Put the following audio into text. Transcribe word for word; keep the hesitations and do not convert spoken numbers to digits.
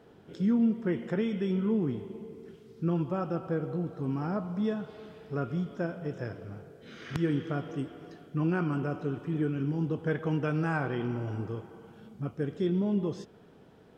chiunque crede in Lui non vada perduto, ma abbia la vita eterna. Dio infatti non ha mandato il Figlio nel mondo per condannare il mondo, ma perché il mondo